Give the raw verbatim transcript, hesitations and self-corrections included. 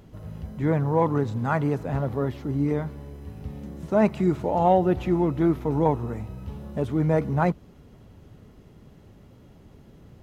During Rotary's ninetieth anniversary year, thank you for all that you will do for Rotary as we make nineteen